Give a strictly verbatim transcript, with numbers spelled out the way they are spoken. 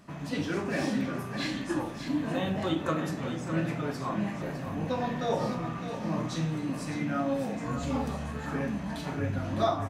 にせんじゅうろくねんのねんといっかげつといっかげつはもともとこのうちにセミナーを来てくれたのが